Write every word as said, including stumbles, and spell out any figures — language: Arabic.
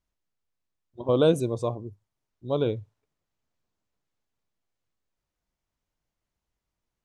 ما هو لازم يا صاحبي. امال ايه؟